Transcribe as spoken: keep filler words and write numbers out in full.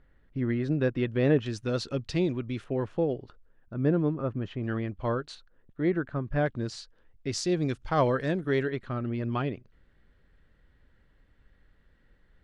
He reasoned that the advantages thus obtained would be fourfold: a minimum of machinery and parts, greater compactness, a saving of power, and greater economy in mining.